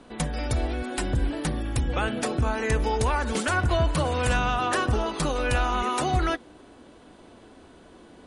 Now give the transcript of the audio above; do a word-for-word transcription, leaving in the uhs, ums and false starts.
Bantu parevo wanu na kokola.